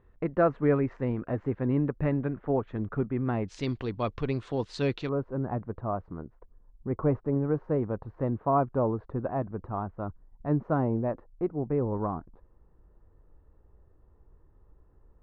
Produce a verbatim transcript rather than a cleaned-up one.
It does really seem as if an independent fortune could be made simply by putting forth circulars and advertisements, requesting the receiver to send five dollars to the advertiser and saying that it will be all right.